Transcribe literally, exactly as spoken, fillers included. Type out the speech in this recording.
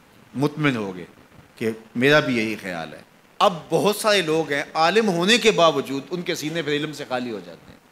मुतमिन हो गए कि मेरा भी यही ख्याल है। अब बहुत सारे लोग हैं आलिम होने के बावजूद उनके सीने पर इल्म से खाली हो जाते हैं।